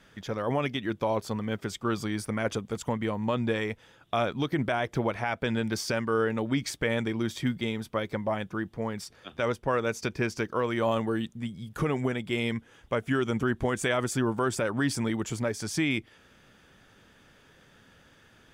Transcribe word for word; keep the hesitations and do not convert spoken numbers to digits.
each other. I want to get your thoughts on the Memphis Grizzlies, the matchup that's going to be on Monday. Uh, looking back to what happened in December, in a week span, they lose two games by a combined three points. That was part of that statistic early on where you, you couldn't win a game by fewer than three points. They obviously reversed that recently, which was nice to see.